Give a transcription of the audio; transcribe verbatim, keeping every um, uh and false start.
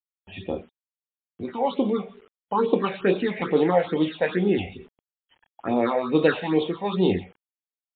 читать. Для того, чтобы просто прочитать текст, я понимаю, что вы читать умеете. А задача немножко сложнее.